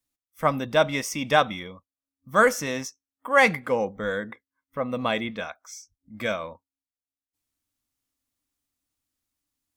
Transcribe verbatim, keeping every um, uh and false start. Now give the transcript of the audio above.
from the W C W versus Greg Goldberg from the Mighty Ducks. Go.